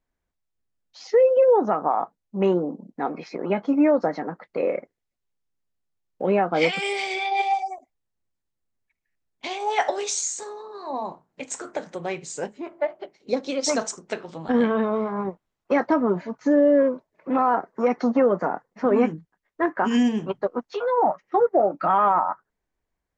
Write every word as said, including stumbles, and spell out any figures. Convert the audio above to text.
水餃子がメインなんですよ。焼き餃子じゃなくて、親がへよく、え、へえ、美味しそう。え、作ったことないです。焼きでしでか作ったことうない。ーん、いや、多分普通は焼き餃子、そう、や、うん。なんか、うん。えっと、うちの祖母が、